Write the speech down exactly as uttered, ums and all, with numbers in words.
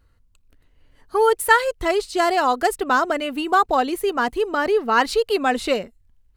હું ઉત્સાહિત થઈશ જ્યારે ઓગસ્ટમાં મને વીમા પોલિસીમાંથી મારી વાર્ષિકી મળશે.